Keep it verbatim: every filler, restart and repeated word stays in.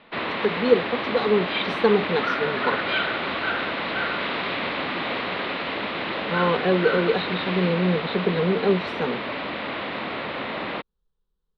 التتبيلة حطي بقى من تحت السمك نفسه من بره. اه قوي قوي، احلى حاجه الليمون، بحب الليمون قوي في السمك.